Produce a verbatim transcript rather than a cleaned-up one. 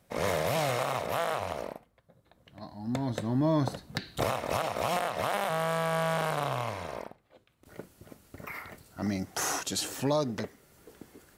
Almost, almost. I mean, just flood the